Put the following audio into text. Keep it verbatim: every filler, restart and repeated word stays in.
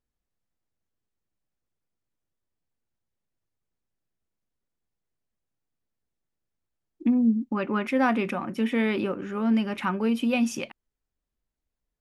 嗯，我我知道这种，就是有时候那个常规去验血。